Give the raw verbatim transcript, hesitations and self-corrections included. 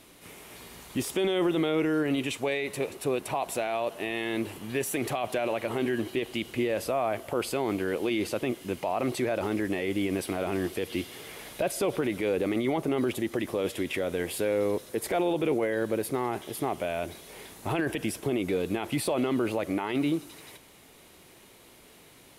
You spin over the motor and you just wait till, till it tops out, and this thing topped out at like one hundred fifty P S I per cylinder at least. I think the bottom two had one hundred eighty and this one had one hundred fifty. That's still pretty good. I mean, you want the numbers to be pretty close to each other. So it's got a little bit of wear, but it's not, it's not bad. one hundred fifty is plenty good. Now, if you saw numbers like ninety,